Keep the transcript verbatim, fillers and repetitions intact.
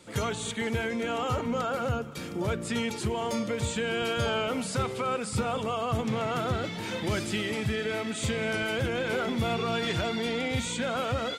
كشكنا ونعمت وتيتوان بشم سفر سلامت وتيدرمشم راي هميشه